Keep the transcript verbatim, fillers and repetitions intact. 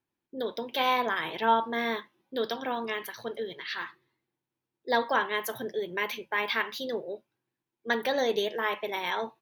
หนูต้องแก้หลายรอบมาก หนูต้องรองานจากคนอื่นน่ะค่ะ แล้วกว่างานจากคนอื่นมาถึงปลายทางที่หนู มันก็เลย deadline ไปแล้ว